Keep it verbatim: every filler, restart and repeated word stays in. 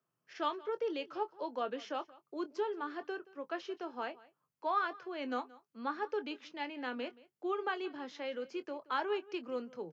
সম্প্রতি লেখক ও গবেষক উজ্জ্বল মাহাতোর প্রকাশিত হয় ক আথু এন মাহাতো ডিকশনারি নামের কুড়মালি ভাষায় রচিত আরও একটি গ্রন্থ।